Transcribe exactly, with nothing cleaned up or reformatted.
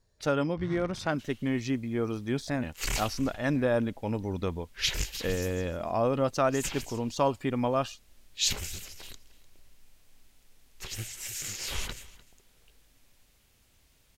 tarımı biliyoruz hem teknolojiyi biliyoruz diyorsun. Evet. Aslında en değerli konu burada bu. Ee, ağır ataletli kurumsal firmalar